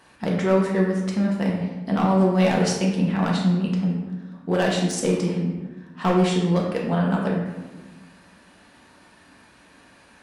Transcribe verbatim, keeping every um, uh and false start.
I drove here with Timothy, and all the way I was thinking how I should meet him, what I should say to him, how we should look at one another.